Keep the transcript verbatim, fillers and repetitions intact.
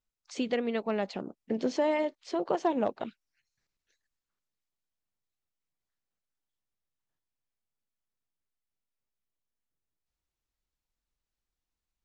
sí terminó con la chama. Entonces, son cosas locas.